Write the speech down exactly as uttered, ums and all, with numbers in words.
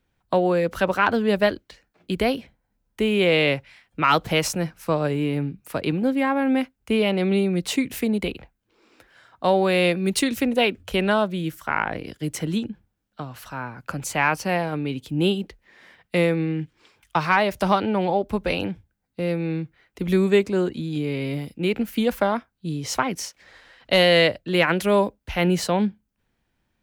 Og øh, præparatet, vi har valgt i dag, det er meget passende for, øh, for emnet, vi arbejder med. Det er nemlig methylphenidat. Og øh, methylphenidat kender vi fra øh, Ritalin og fra Concerta og Medikinet, øh, og har efterhånden nogle år på banen. Øh, det blev udviklet i øh, nitten fireogfyrre i Schweiz af Leandro Panisson.